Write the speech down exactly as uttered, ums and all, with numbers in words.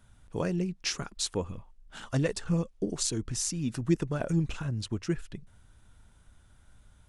though I laid traps for her, I let her also perceive whither my own plans were drifting.